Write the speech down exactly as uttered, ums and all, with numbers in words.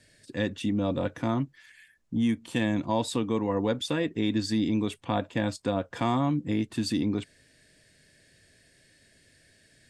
at gmail dot com. You can also go to our website, a to z english podcast dot com, a to z english